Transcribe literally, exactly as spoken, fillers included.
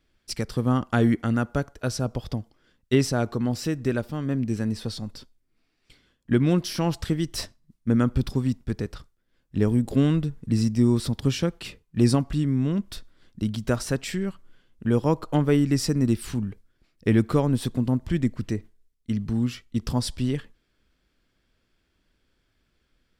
quatre-vingts a eu un impact assez important et ça a commencé dès la fin même des années soixante. Le monde change très vite, même un peu trop vite peut-être. Les rues grondent, les idéaux s'entrechoquent, les amplis montent, les guitares saturent, le rock envahit les scènes et les foules. Et le corps ne se contente plus d'écouter. Il bouge, il transpire.